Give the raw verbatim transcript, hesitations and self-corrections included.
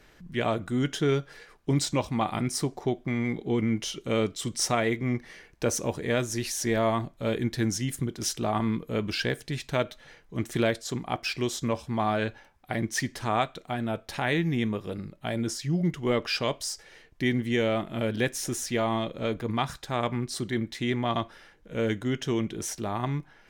ja, Goethe uns nochmal anzugucken und äh, zu zeigen, dass auch er sich sehr äh, intensiv mit Islam äh, beschäftigt hat. Und vielleicht zum Abschluss nochmal ein Zitat einer Teilnehmerin eines Jugendworkshops, den wir äh, letztes Jahr äh, gemacht haben zu dem Thema äh, Goethe und Islam.